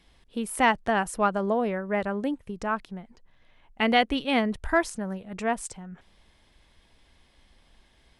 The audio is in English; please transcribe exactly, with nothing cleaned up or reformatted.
He sat thus while the lawyer read a lengthy document, and at the end personally addressed him.